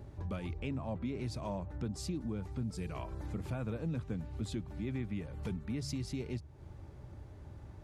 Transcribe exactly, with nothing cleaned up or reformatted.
by n a b s a punt co punt z a. Vir verdere inligting besoek w w w punt b c c s